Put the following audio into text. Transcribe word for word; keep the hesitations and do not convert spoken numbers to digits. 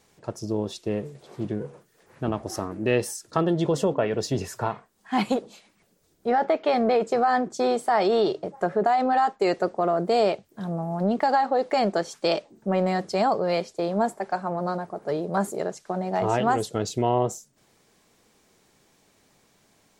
活動しているななこさんです。簡単に自己紹介よろしいですか？はい。岩手県で一番小さい、えっと、普代村っていうところで、あの、認可外保育園として、森の幼稚園を運営しています。高浜ななこと言います。よろしくお願いします。はい、よろしくお願いします。